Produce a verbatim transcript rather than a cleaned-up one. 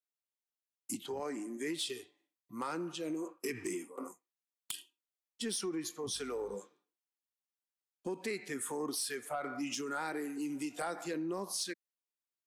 I tuoi invece mangiano e bevono. Gesù rispose loro: potete forse far digiunare gli invitati a nozze